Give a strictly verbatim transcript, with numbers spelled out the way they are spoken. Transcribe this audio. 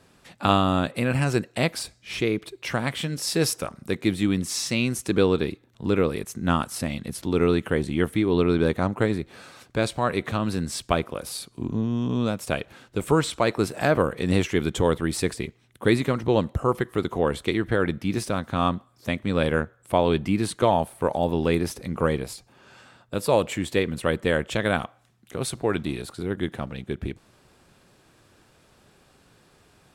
Uh, and it has an X-shaped traction system that gives you insane stability. Literally, it's not sane. It's literally crazy. Your feet will literally be like, I'm crazy. Best part, it comes in spikeless. Ooh, that's tight. The first spikeless ever in the history of the Tora three sixty. Crazy comfortable and perfect for the course. Get your pair at adidas dot com. Thank me later. Follow Adidas Golf for all the latest and greatest. That's all true statements right there. Check it out. Go support Adidas because they're a good company, good people.